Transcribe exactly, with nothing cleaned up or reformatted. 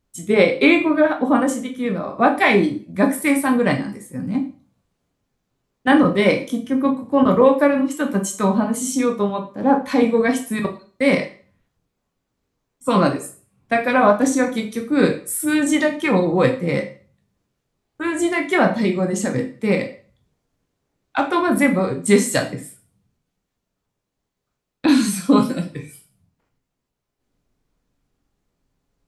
で、英語がお話しできるのは若い学生さんぐらいなんですよね。なので、結局ここのローカルの人たちとお話ししようと思ったら、タイ語が必要で、そうなんです。だから私は結局、数字だけを覚えて、数字だけはタイ語で喋って、あとは全部ジェスチャーです。そうなんです。